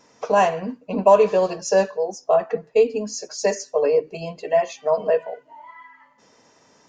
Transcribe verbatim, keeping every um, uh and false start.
Klang in bodybuilding circles by competing successfully at the international level.